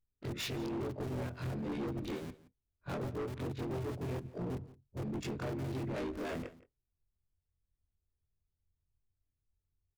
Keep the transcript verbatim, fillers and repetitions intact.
ebishaire kurya aha meere y'obugyeni hariho orutookye rw'ebyokurya bikuru omu bicweka bingi bya Uganda.